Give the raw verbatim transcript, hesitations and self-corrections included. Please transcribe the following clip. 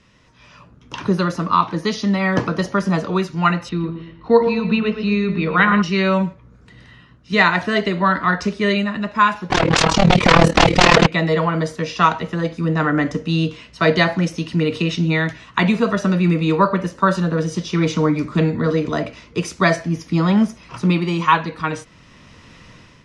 because there was some opposition there, but this person has always wanted to court you, be with you, be around you. Yeah, I feel like they weren't articulating that in the past, but they because they feel like, again, they don't want to miss their shot. They feel like you and them are meant to be. So I definitely see communication here. I do feel for some of you, maybe you work with this person or there was a situation where you couldn't really like express these feelings. So maybe they had to kind of